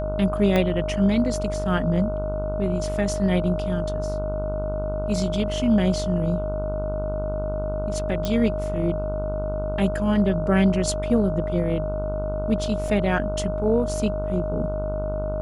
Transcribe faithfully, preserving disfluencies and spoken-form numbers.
and created a tremendous excitement with his fascinating counters, his Egyptian masonry, his spagyric food, a kind of branderous pill of the period, which he fed out to poor sick people.